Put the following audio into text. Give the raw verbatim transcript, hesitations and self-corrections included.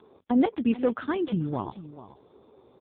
I meant to be so kind to you all.